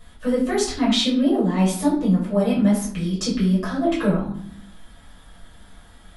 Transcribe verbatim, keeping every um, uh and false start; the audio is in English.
For the first time, she realized something of what it must be to be a colored girl.